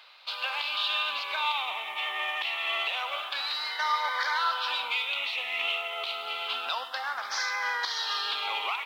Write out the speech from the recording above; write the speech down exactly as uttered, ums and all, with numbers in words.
Nations gone, there will be no country music, no balance, no right.